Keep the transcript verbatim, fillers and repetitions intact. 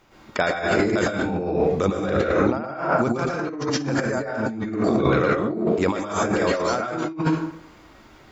ቀድሞ በመመደብና ወታደሮቹ ከዚያ እንዲርቁ በመደረጉ የማስጠንቀቂያው ቃል